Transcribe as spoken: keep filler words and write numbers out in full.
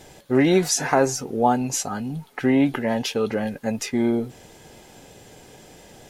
Reeves has one son, three grandchildren, and two